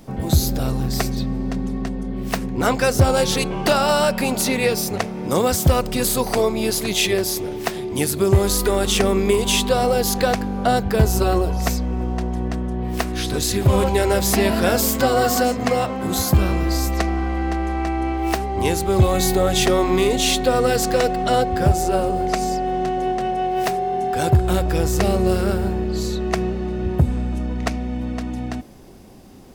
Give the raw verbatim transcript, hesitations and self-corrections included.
усталость. Нам казалось жить так интересно, но в остатке сухом, если честно, не сбылось то, о чем мечталось, как оказалось, что сегодня на всех осталась одна усталость. Не сбылось то, о чем мечталось, как оказалось, как оказалось.